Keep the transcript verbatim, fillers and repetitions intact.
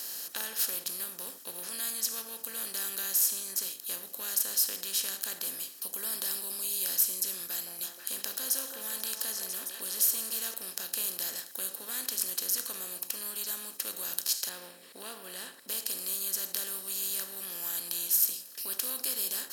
Alfred Nobo obuvunaanyizibwa bw'okulonda ng'asinze yabukwasa Swedish Academy okulondanga omuyiiya asinze mu banne. Empaka z'okuwandiika zino we zisingira ku mpaka endala kwe kuba nti zino tezikoma mu kutunuulira mutwe gwa kitabo wabula beekenneenyeza ddala obuyiiya bw'omuwandiisi. We twogerera